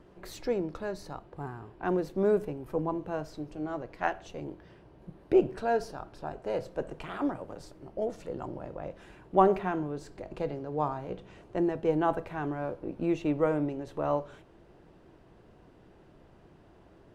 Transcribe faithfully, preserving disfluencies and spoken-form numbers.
Extreme close-up. Wow. And was moving from one person to another, catching big close-ups like this, but the camera was an awfully long way away. One camera was get getting the wide, then there'd be another camera, usually roaming as well.